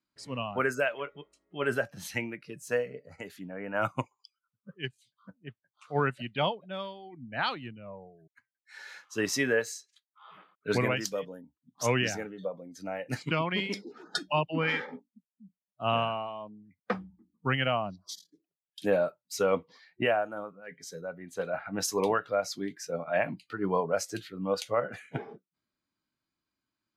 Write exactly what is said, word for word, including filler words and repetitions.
Went on. What is that? What What is that? The thing the kids say? If you know, you know. if if or if you don't know, now you know. So you see this? There's going to be see? bubbling. Oh yeah, there's going to be bubbling tonight. Stony, bubbly. Um, bring it on. Yeah. So yeah, no. Like I said, that being said, I missed a little work last week, so I am pretty well rested for the most part.